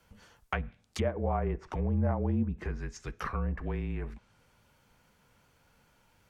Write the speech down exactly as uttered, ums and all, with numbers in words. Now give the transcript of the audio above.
I get why it's going that way because it's the current way of